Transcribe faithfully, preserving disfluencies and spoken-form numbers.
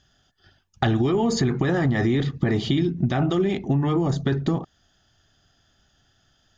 Al huevo se le puede añadir perejil dándole un nuevo aspecto.